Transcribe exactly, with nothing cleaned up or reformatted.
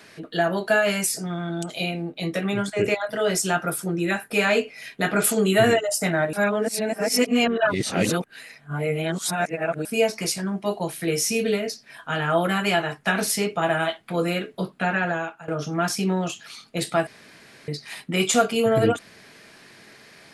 La boca es, mm, en, en términos de Sí. teatro, es la profundidad que hay, la profundidad Ujú. del escenario. Exacto. Que sean un poco flexibles a la hora de adaptarse para poder optar a, la, a los máximos espacios. De hecho, aquí uno de los